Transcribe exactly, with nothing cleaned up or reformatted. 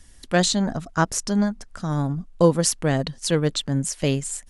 expression of obstinate calm overspread Sir Richmond's face.